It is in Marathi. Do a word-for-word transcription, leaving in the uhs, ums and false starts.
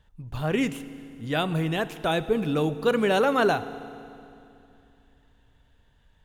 भारीच! या महिन्यात स्टायपेंड लवकर मिळाला मला!